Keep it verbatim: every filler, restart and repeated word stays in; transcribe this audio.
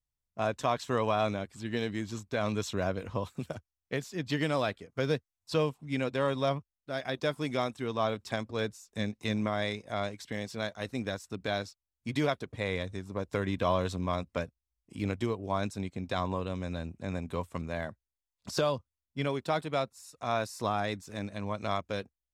uh, talks for a while now, because you're going to be just down this rabbit hole. it's, it, you're going to like it. But the, so, you know, there are level, I, I definitely gone through a lot of templates and in my uh, experience, and I, I think that's the best. You do have to pay. I think it's about thirty dollars a month, but you know, do it once and you can download them and then, and then go from there. So, you know, we talked about uh, slides and, and whatnot, but